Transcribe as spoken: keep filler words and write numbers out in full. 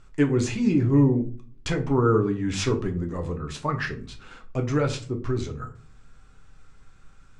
It was he who, temporarily usurping the governor's functions, addressed the prisoner.